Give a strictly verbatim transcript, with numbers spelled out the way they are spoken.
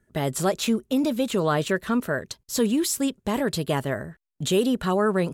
Beds let you individualize your comfort so you sleep better together. J D Power ranked